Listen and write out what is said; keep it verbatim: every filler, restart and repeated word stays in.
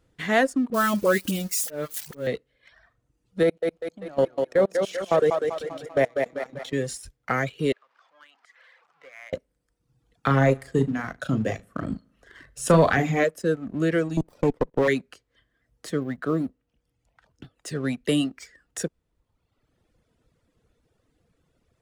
It had some groundbreaking stuff, but they, they, they you know, there was a straw that kicked back, back, back. Just I hit a point that I could not come back from. So I had to literally take a break to regroup, to rethink, to